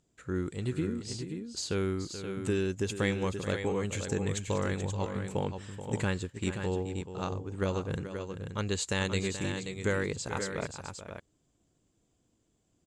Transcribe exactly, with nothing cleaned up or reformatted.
through interviews. interviews. So, so the this framework is like what we're interested in exploring will help inform the kinds of people uh, with relevant, relevant understanding of these various aspects.